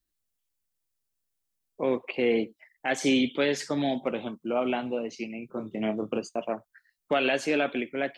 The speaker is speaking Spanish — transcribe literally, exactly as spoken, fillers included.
Ok, así pues como por ejemplo hablando de cine y continuando por esta rama, ¿cuál ha sido la película